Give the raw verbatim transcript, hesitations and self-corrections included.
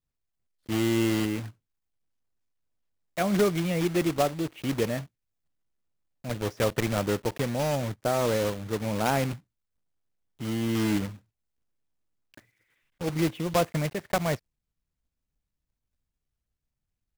que é um joguinho aí derivado do Tibia, né? Onde você é o treinador Pokémon e tal, é um jogo online. E o objetivo basicamente é ficar mais